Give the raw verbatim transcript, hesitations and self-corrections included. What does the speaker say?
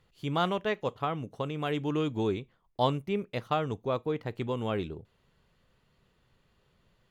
সিমানতে কথাৰ মুখনি মাৰিবলৈ গৈ অন্তিম এষাৰ নোকোৱাকৈ থাকিব নোৱাৰিলোঁ